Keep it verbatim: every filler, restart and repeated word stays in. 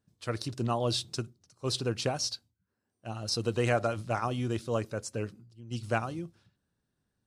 try to keep the knowledge to close to their chest uh, so that they have that value. They feel like that's their unique value.